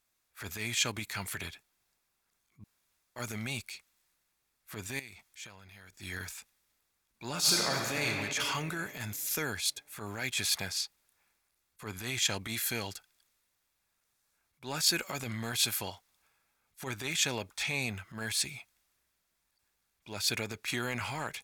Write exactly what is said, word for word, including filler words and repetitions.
for they shall be comforted. Blessed are the meek, for they shall inherit the earth. Blessed are they which hunger and thirst for righteousness, for they shall be filled. Blessed are the merciful, for they shall obtain mercy. Blessed are the pure in heart,